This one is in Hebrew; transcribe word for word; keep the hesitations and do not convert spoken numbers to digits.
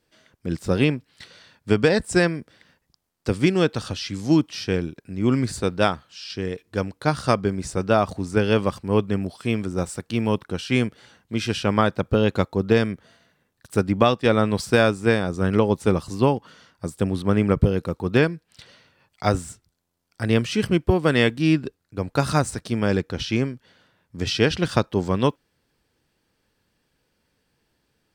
מלצרים, ובעצם תבינו את החשיבות של ניהול מסעדה, שגם ככה במסעדה אחוזי רווח מאוד נמוכים, וזה עסקים מאוד קשים. מי ששמע את הפרק הקודם, קצת דיברתי על הנושא הזה, אז אני לא רוצה לחזור, אז אתם מוזמנים לפרק הקודם. אז אני אמשיך מפה ואני אגיד, גם ככה העסקים האלה קשים, ושיש לך תובנות